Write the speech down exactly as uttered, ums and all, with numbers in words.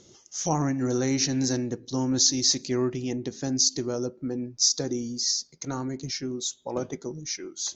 Foreign relations and diplomacy, security and defense, development studies, economic issues, political issues.